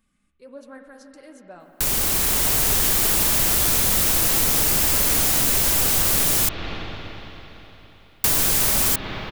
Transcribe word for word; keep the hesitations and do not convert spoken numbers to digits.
It was my present to Isabel.